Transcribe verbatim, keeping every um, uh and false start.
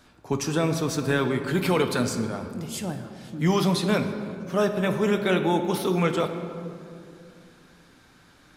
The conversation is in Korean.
고추장 소스 대하구이 그렇게 어렵지 않습니다. 네, 쉬워요. 유호성 씨는 프라이팬에 호일을 깔고 꽃소금을 쫙